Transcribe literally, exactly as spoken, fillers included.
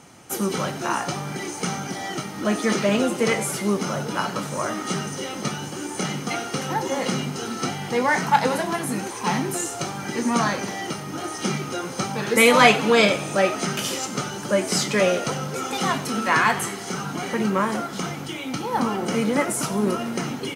swoop like that. Like your bangs didn't swoop like that before. It kind of did. They weren't, it wasn't quite as intense. It was more like, but it was they like went like, like straight. They didn't have to do that. Pretty much. No. They didn't swoop.